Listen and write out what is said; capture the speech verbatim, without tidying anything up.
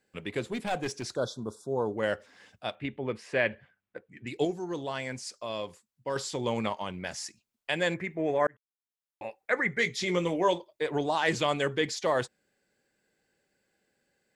Because we've had this discussion before where uh, people have said the over-reliance of Barcelona on Messi. And then people will argue, well, every big team in the world, it relies on their big stars.